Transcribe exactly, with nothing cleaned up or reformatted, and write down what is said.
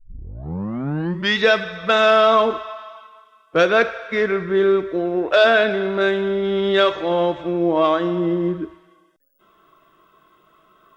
بجبار فذكر بالقرآن من يخاف وعيد